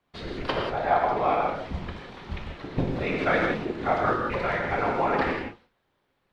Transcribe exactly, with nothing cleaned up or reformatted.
I have a lot of things I could cover, and I, I don't want to